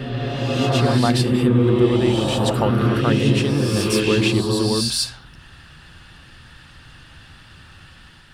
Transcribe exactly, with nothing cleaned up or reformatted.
She unlocks a hidden ability, which is called Incarnation, and that's where she absorbs